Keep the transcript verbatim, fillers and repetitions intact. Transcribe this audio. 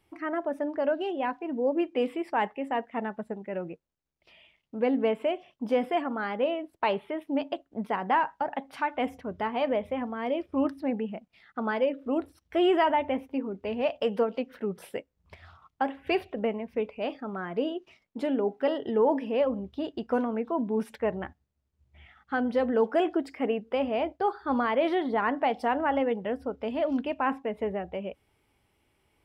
खाना पसंद करोगे या फिर वो भी देसी स्वाद के साथ खाना पसंद करोगे? वेल well, वैसे जैसे हमारे स्पाइसेस में एक ज़्यादा और अच्छा टेस्ट होता है, वैसे हमारे फ्रूट्स में भी है। हमारे फ्रूट्स कई ज़्यादा टेस्टी होते हैं एक्जोटिक फ्रूट्स से। और फिफ्थ बेनिफिट है हमारी जो लोकल लोग हैं उनकी इकोनॉमी को बूस्ट करना। हम जब लोकल कुछ खरीदते हैं तो हमारे जो जान पहचान वाले वेंडर्स होते हैं उनके पास पैसे जाते हैं।